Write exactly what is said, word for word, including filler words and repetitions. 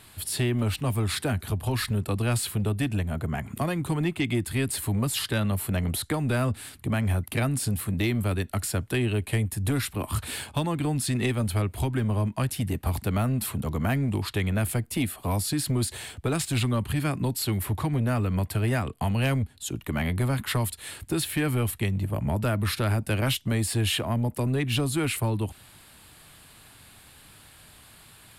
Zeme schnawel stärkere Proschnet Adress vun der Didlinger Gemeng. An eng Kommunike geht reet vum Mësssterner vun engem Skandal. Gemeng hat Grenzen vun dem, wer den akzeptéiere kéint durchsprach. Hannergrund sinn eventuell Probleme am I T-Departement vun der Gemeng durchstegen effektiv Rassismus, Belästechunger Privatnutzung vu kommunalem Material am Raum, sud Gemenge Gewerkschaft. Des Virwürf gen diewer Maderbeter hätte rechtmäßig a mat der neger Suchfall doch